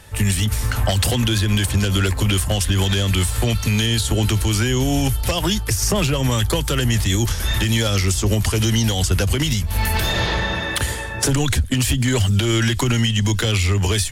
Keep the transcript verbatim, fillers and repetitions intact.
Une vie. En trente-deuxième de finale de la Coupe de France, les Vendéens de Fontenay seront opposés au Paris Saint-Germain. Quant à la météo, les nuages seront prédominants cet après-midi. C'est donc une figure de l'économie du bocage bressuis.